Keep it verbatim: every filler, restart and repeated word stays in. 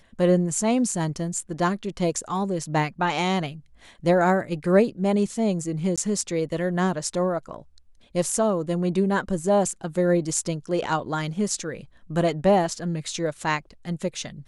But in the same sentence, the doctor takes all this back by adding, there are a great many things in his history that are not historical. If so, then we do not possess a very distinctly outlined history, but at best a mixture of fact and fiction.